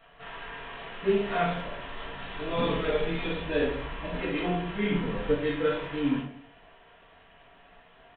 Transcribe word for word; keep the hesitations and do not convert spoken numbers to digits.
In aspa, uno de los beneficios de, es que tiene un filtro, es decir, tres